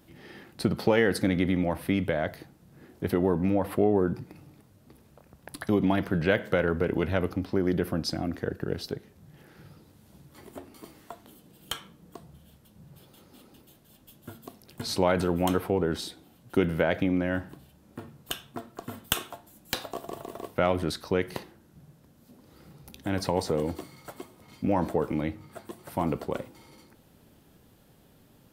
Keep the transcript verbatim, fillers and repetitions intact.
To the player, it's going to give you more feedback. If it were more forward, it would might project better, but it would have a completely different sound characteristic. Slides are wonderful. There's good vacuum there. Valves just click. And it's also, more importantly, fun to play.